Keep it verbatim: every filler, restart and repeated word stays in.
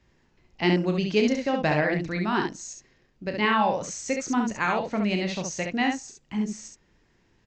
and would begin to feel better in three months. But now, six months out from the initial sickness, and